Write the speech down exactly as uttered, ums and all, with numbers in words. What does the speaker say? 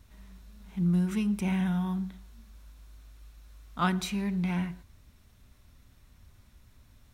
and moving down onto your neck,